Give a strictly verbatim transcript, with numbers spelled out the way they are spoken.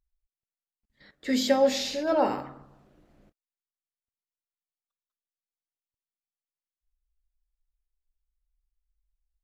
就消失了。